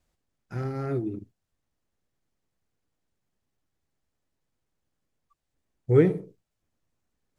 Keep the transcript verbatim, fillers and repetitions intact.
Ah oui. Oui.